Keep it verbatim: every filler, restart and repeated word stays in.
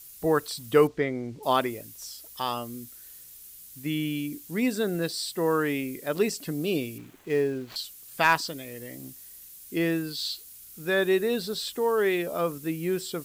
sports doping audience. Um, the reason this story, at least to me, is fascinating is that it is a story of the use of